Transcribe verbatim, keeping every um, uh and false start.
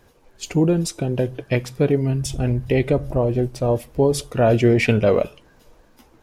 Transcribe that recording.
Students conduct experiments and take up projects of post-graduation level.